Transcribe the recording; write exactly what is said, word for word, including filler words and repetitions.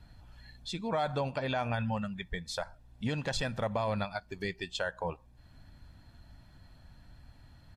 siguradong kailangan mo ng depensa. Yun kasi ang trabaho ng activated charcoal.